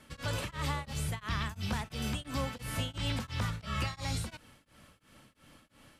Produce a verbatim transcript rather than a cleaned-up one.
Paghaharap sa matinding hugasin, nagalang sa